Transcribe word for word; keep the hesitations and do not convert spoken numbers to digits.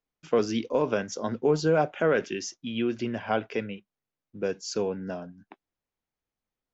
for the ovens and other apparatus used in alchemy, but saw none.